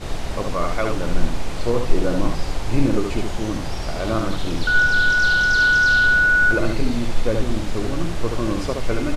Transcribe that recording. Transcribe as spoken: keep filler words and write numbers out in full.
أبغى أحول من صوت إلى نص. هنا لو تشوفون علامة الآن كل اللي تحتاجون تسوونه تروحون لصفحة